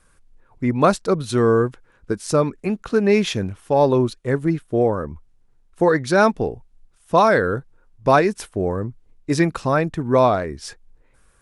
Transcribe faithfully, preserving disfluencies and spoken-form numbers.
we must observe that some inclination follows every form. For example, fire, by its form, is inclined to rise,